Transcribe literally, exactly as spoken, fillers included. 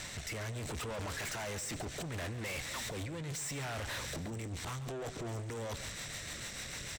mtihani kutoa makataa ya siku kumi na nne kwa U N H C R kubuni mpango wa kuondoa